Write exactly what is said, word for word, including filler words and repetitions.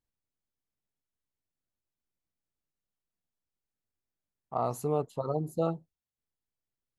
عاصمة فرنسا.